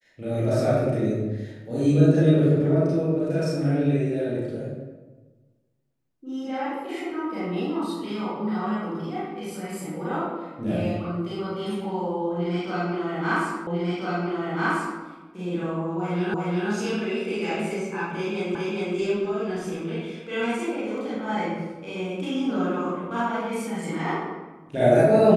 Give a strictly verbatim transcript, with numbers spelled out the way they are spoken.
Lo, lo hace bastante bien. Oye, y cuéntame, por ejemplo, ¿cuánto, cuántas semanales le dedica a la lectura? Y la verdad que yo creo que al menos leo una hora por día, eso es seguro. Ya. Eh, cuando tengo tiempo le meto alguna hora más, o le meto alguna hora más. Pero bueno, no, bueno, no siempre, viste que a veces apremia el, apremia el tiempo y no siempre. Pero me decías que te gusta el pádel. Eh, qué lindo, ¿lo, lo jugás varias veces a la semana? La verdad he jugado